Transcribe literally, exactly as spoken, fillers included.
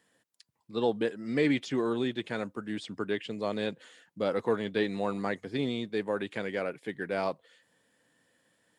A little bit, maybe too early to kind of produce some predictions on it, but according to Dayton Moore and Mike Matheny, they've already kind of got it figured out.